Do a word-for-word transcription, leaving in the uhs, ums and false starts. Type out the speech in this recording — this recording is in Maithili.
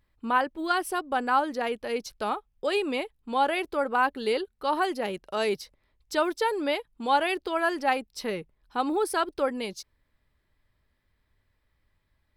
मालपुआ सब बनाओल जाइत अछि तँ ओहिमे मड़ड़ि तोड़बाक लेल कहल जाइत अछि, चौड़चनमे मड़ड़ि तोड़ल जाइत छै, हमहुँसब तोड़ने छी।